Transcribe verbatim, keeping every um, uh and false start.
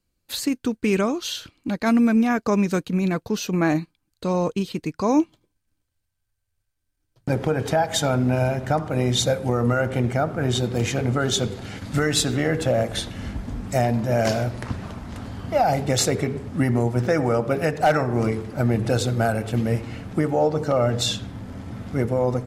Φύση του πυρός, να κάνουμε μια ακόμη δοκιμή να ακούσουμε το ηχητικό. They put a tax on uh, companies that were American companies that they shouldn't, a very, very severe tax. And uh, yeah, I guess they could remove it. They will, but it, I don't really, I mean, it doesn't matter to me. We have all the cards. We have all the